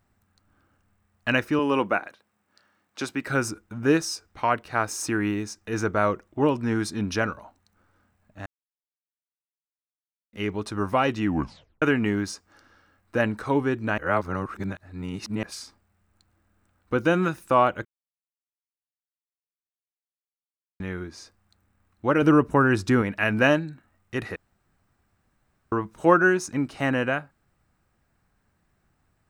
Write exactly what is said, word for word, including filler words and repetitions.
And I feel a little bad, just because this podcast series is about world news in general, and able to provide you with other news than COVID nineteen. But then the thought news, what are the reporters doing? And then it hit. Reporters in Canada